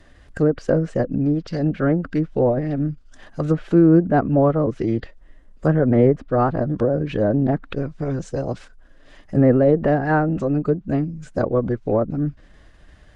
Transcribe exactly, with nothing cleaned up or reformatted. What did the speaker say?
Calypso set meat and drink before him, of the food that mortals eat, but her maids brought ambrosia and nectar for herself, and they laid their hands on the good things that were before them.